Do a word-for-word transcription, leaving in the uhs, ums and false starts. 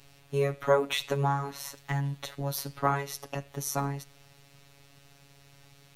He approached the mass and was surprised at the size.